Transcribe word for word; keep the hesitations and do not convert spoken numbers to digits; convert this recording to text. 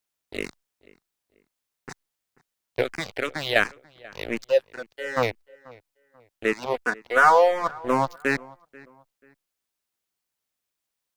Creo que, creo que ya. Eh, Michelle, creo que le dimos al clavo, no sé